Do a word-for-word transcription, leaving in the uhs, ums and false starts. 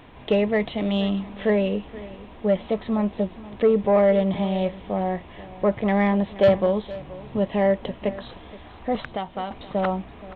gave her to me free, with six months of free board and hay for working around the stables with her to fix her stuff up. So